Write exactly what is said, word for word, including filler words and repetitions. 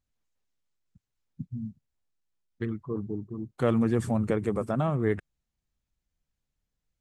हम्म, बिल्कुल बिल्कुल, कल मुझे फोन करके बताना, वेट।